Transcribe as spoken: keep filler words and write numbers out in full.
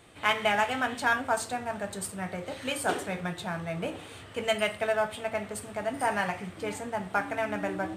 And అలాగే మన channel first time కనుక చూస్తున్నట్టయితే ప్లీజ్ సబ్స్క్రైబ్ మై ఛానల్ అండి. కింద రెడ్ కలర్ ఆప్షన్లో కనిపిస్తుంది కదండి, దాన్ని అలా క్లిక్ చేసి దాని పక్కనే ఉన్న బెల్ బటన్